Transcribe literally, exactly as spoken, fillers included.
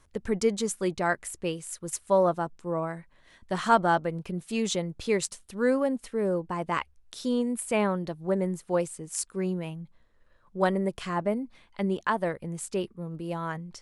The prodigiously dark space was full of uproar, the hubbub and confusion pierced through and through by that keen sound of women's voices screaming, one in the cabin and the other in the stateroom beyond.